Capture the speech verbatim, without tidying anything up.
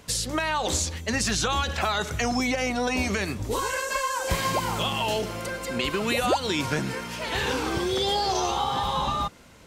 Smells, and this is our turf, and we ain't leaving. What about? Uh-oh, maybe we are leaving.